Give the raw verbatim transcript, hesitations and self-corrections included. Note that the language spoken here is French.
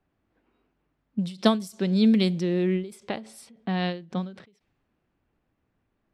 du temps disponible et de l'espace euh, dans notre esprit.